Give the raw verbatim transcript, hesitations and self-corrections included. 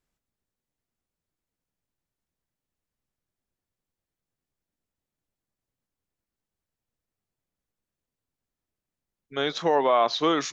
没错儿吧？所以说。